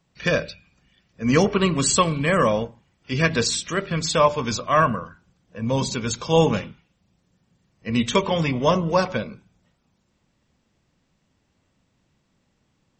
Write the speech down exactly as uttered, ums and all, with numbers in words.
pit. And the opening was so narrow, he had to strip himself of his armor and most of his clothing. And he took only one weapon.